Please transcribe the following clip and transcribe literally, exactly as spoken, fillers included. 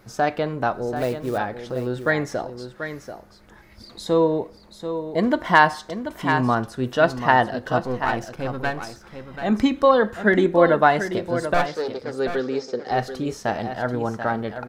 Second, that will Second, make you actually lose, you brain actually lose brain cells. So, so in the past, in the past few months, we just had a couple of Ice Cave events, and people are pretty bored of Ice Caves, especially because they've released an S T set and everyone grinded